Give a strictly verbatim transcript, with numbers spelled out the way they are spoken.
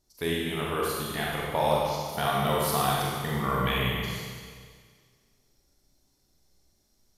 State University anthropologists found no signs of human remains.